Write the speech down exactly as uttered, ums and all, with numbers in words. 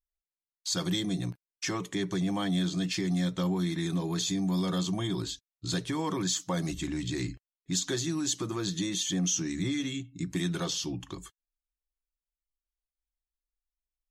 Со временем четкое понимание значения того или иного символа размылось, затерлось в памяти людей, исказилось под воздействием суеверий и предрассудков.